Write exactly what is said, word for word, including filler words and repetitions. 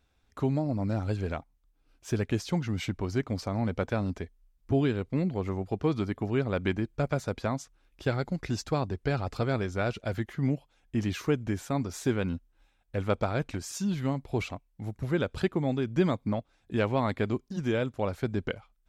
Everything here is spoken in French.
Comment on en est arrivé là ? C'est la question que je me suis posée concernant les paternités. Pour y répondre, je vous propose de découvrir la B D Papa Sapiens, qui raconte l'histoire des pères à travers les âges avec humour et les chouettes dessins de Sévanie. Elle va paraître le six juin prochain. Vous pouvez la précommander dès maintenant et avoir un cadeau idéal pour la fête des pères.